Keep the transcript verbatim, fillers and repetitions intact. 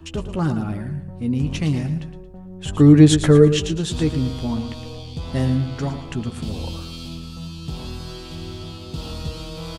a flat iron in each hand, screwed his courage to the sticking point, then dropped to the floor.